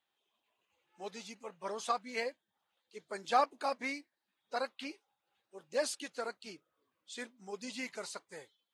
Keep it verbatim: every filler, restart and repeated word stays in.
मोदी जी पर भरोसा भी है कि पंजाब का भी तरक्की और देश की तरक्की सिर्फ मोदी जी कर सकते हैं।